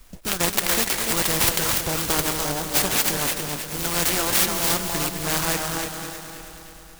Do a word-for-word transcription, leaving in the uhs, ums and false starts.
Nordwestlich wurde es durch Bombardement zerstört, nur die außen Mauern blieben erhalten.